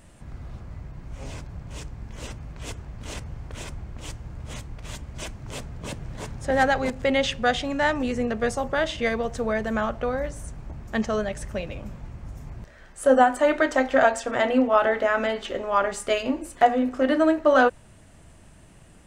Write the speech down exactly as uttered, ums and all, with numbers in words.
So now that we've finished brushing them using the bristle brush, you're able to wear them outdoors until the next cleaning. So that's how you protect your Uggs from any water damage and water stains. I've included the link below